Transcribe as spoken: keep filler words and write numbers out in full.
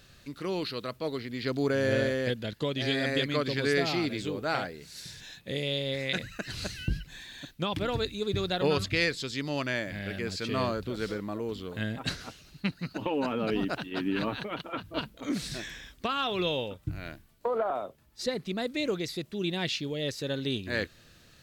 incrocio, tra poco ci dice pure eh, dal codice, eh, di codice postale, civico, su, dai. Eh, no, però io vi devo dare una... Oh, scherzo Simone, eh, perché se certo. no tu sei permaloso. Eh. Oh, vado i piedi. No? Paolo. Eh. Hola. Senti, ma è vero che se tu rinasci vuoi essere allegri? Ecco.